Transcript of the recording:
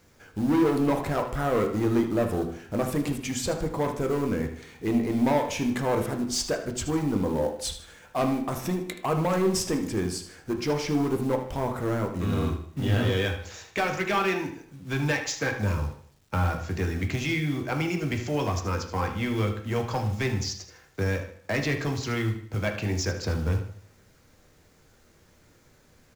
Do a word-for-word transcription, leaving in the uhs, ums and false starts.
Real knockout power at the elite level. And I think if Giuseppe Quartarone in, in March in Cardiff hadn't stepped between them a lot, um, I think uh, my instinct is that Joshua would have knocked Parker out, you know. Mm. Yeah, yeah, yeah. Gareth, regarding the next step now uh, for Dillian, because you, I mean, even before last night's fight, you were, you're convinced that A J comes through Povetkin in September,